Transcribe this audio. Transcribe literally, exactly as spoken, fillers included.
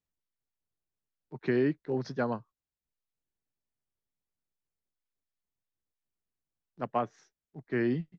Ok, ¿cómo se llama? La Paz. Ok.